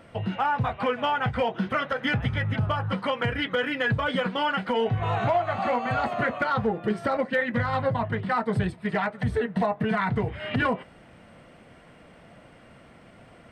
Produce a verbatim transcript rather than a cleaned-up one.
Ama col Monaco, pronto a dirti che ti batto come Ribéry nel Bayern Monaco. Monaco, me l'aspettavo, pensavo che eri bravo, ma peccato sei sfigato, ti sei un po' appinato. Io